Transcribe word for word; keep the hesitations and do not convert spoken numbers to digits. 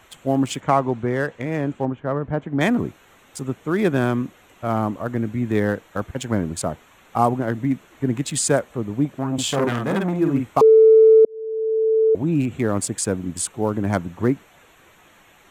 former Chicago Bear, and former Chicago Bear Patrick Mannelly. So the three of them um, are going to be there. Or Patrick Mannelly, sorry. Uh, we're going to be going to get you set for the week one show, and then immediately we here on six seventy The Score are going to have the great